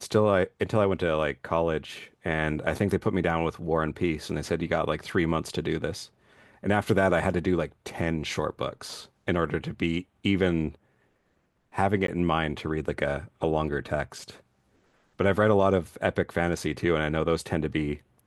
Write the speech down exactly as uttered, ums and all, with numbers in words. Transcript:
still I until I went to like college, and I think they put me down with War and Peace, and they said you got like three months to do this. And after that, I had to do like ten short books in order to be even having it in mind to read like a, a longer text. But I've read a lot of epic fantasy too, and I know those tend to be